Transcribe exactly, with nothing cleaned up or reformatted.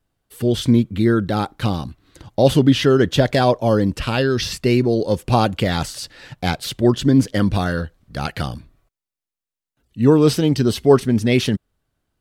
full sneak gear dot com. Also be sure to check out our entire stable of podcasts at sportsmans empire dot com. You're listening to the Sportsman's Nation.